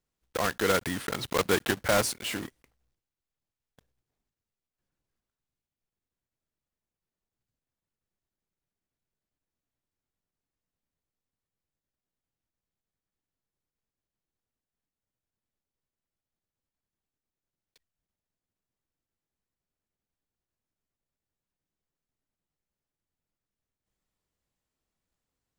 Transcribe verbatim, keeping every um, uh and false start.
aren't good at defense, but they could pass and shoot.